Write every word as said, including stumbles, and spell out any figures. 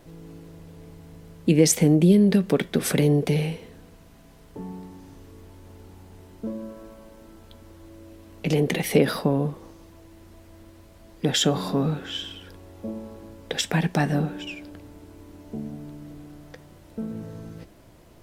y descendiendo por tu frente. El entrecejo, los ojos, los párpados.